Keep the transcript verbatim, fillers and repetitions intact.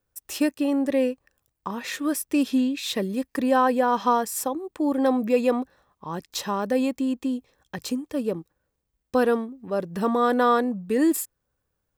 स्वास्थ्यकेन्द्रे आश्वस्तिः शल्यक्रियायाः सम्पूर्णं व्ययम् आच्छादयतीति अचिन्तयम्, परं वर्धमानान् बिल्स्!